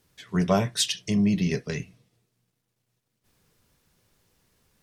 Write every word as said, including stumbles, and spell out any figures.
relaxed immediately.